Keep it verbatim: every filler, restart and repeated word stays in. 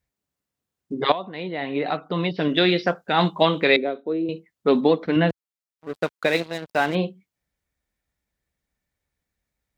Job नहीं जाएँगे, अब तुम ही समझो ये सब काम कौन करेगा? कोई रोबोट थोड़ी ना वो सब करेंगे तो इंसान ही